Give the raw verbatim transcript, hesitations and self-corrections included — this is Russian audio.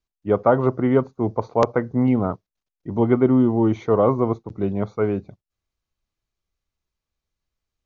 Я также приветствую посла Тагнина и благодарю его еще раз за выступление в Совете.